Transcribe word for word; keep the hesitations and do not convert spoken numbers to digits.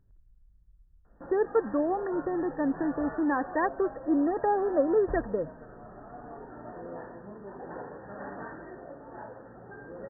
सिर्फ दो मिनटें दी कंसल्टेशन आस्तै तुस इन्ने पैसे नहीं लेई सकदे।